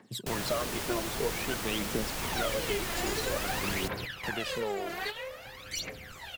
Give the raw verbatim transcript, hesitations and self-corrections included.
or zombie films, or should they just relegate to sort of the traditional